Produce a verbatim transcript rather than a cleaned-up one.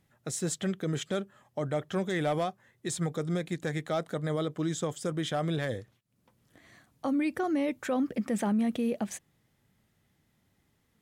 Assistant commissioner और डॉक्टरों के अलावा इस मुकदमे की तहकीकात करने वाला पुलिस ऑफिसर भी शामिल है। अमेरिका में ट्रंप इंतजामिया के